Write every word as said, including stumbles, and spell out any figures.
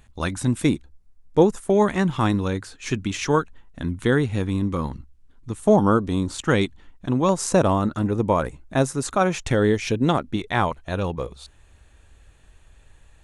Legs and feet. Both fore and hind legs should be short and very heavy in bone, the former being straight and well set on under the body, as the Scottish Terrier should not be out at elbows.